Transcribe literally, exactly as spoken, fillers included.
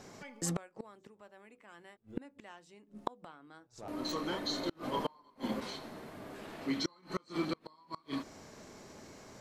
Zbarkuan trupat amerikane me plazhin Obama. So next to Obama Beach, we join President Obama in